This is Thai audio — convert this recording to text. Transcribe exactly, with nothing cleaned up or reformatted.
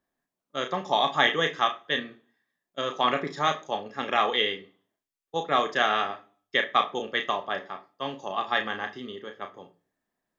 เอ่อ ต้องขออภัยด้วยครับ เป็น เอ่อ ความรับผิดชอบของทางเราเอง พวกเราจะเก็บปรับปรุงไปต่อไปครับ ต้องขออภัยมา ณ ที่นี้ด้วยครับผม